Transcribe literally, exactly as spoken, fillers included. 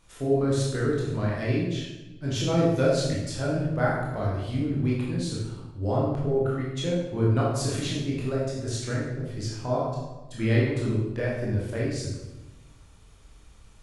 foremost spirit of my age? And should I thus be turned back by the human weakness of one poor creature who had not sufficiently collected the strength of his heart to be able to look death in the face and